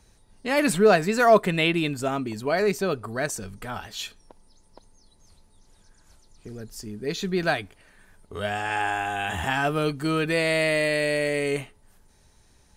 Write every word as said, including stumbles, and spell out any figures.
Yeah, I just realized these are all Canadian zombies. Why are they so aggressive? Gosh. Okay, let's see. They should be like, "Rah, have a good day."